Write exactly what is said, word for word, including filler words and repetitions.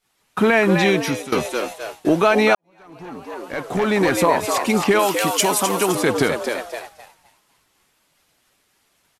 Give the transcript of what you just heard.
클렌즈 주스, 오가니아 화장품 에콜린에서 스킨케어 기초 삼 종 세트,